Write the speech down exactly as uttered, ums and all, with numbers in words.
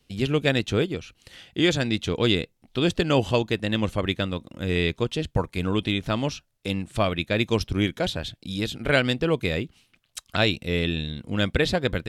Y es lo que han hecho ellos. Ellos han dicho, oye, todo este know-how que tenemos fabricando eh, coches, ¿por qué no lo utilizamos en fabricar y construir casas? Y es realmente lo que hay. Hay el, una empresa que pertenece